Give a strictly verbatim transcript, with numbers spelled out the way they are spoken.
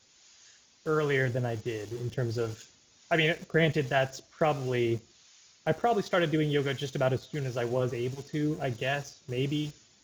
earlier than I did in terms of, I mean, granted, that's probably, I probably started doing yoga just about as soon as I was able to, I guess, maybe.